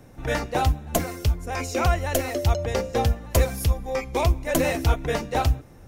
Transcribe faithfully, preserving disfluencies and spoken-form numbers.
benda sa shaya le abenda efsubu bonkele abenda